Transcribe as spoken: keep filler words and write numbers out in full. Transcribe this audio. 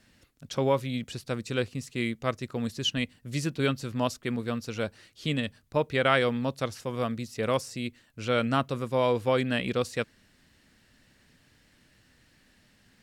czołowi przedstawiciele chińskiej partii komunistycznej wizytujący w Moskwie, mówiący, że Chiny popierają mocarstwowe ambicje Rosji, że NATO wywołało wojnę i Rosja